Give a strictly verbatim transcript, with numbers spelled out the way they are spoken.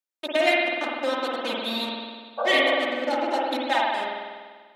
คุณไม่ได้ทำตัวปกติดี ก็อยากจะไปซื้อตอนที่เราคิดแบบนั้น